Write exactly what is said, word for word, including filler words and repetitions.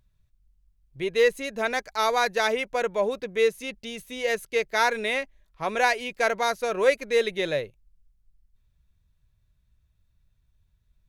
विदेशी धनक आवाजाही पर बहुत बेसी टीसीएस के कारणेँ हमरा ई करबासँ रोकि देल गेलै।